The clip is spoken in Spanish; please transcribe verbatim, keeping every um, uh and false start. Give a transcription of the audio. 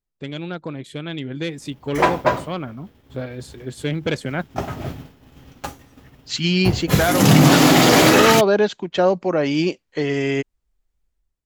tengan una conexión a nivel de psicólogo-persona, ¿no? O sea, es, eso es impresionante. Sí, sí, claro. Debo haber escuchado por ahí eh,